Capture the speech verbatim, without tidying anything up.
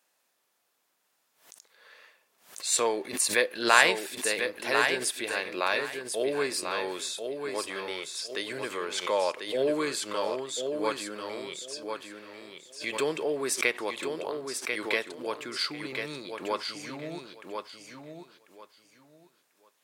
So it's ve- life, so it's the ve- intelligence life, behind life, life always behind knows always what you need. The universe, God, the always knows God, what you need. What you need. You don't always get what you, you want. Always get you what get what you truly need. What you need. What you